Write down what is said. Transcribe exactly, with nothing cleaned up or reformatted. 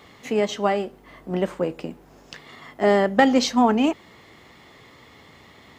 فيها شوي من الفواكه. بلش هون